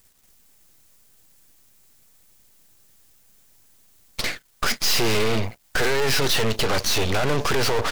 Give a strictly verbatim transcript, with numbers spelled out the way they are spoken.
그치. 그래서 재밌게 봤지. 나는 그래서